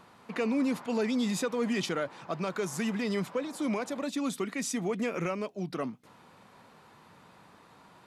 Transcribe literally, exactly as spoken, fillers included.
Накануне в половине десятого вечера. Однако с заявлением в полицию мать обратилась только сегодня рано утром.